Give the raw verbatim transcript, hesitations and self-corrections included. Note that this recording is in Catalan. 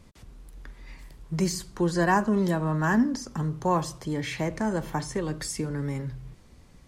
Disposarà d'un llavamans amb post i aixeta de fàcil accionament.